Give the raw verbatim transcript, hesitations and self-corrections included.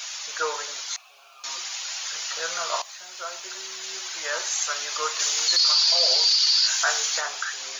going to internal options, I believe, yes, and you go to music on hold, and you can create